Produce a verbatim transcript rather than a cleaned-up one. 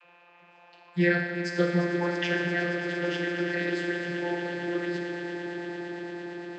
Yeah, it's definitely worth checking out, especially if the game is written for